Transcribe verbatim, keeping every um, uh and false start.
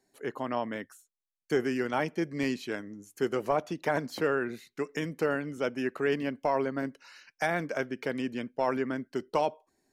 economics, to the United Nations, to the Vatican Church, to interns at the Ukrainian Parliament and at the Canadian Parliament, to top